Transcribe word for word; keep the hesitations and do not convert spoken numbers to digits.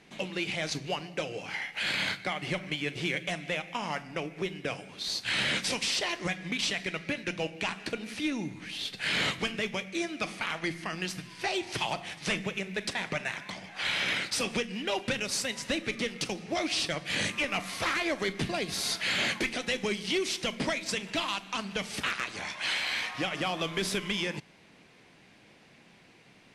only has one door. God help me in here. And there are no windows. So Shadrach, Meshach, and Abednego got confused. When they were in the fiery furnace, they thought they were in the tabernacle. So with no better sense, they began to worship in a fiery place because they were used to praising God under fire. Y'all are missing me in